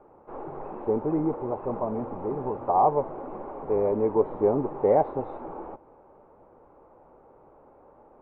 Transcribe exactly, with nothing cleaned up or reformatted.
Sempre ele ia para os acampamentos dele, voltava, é, negociando peças.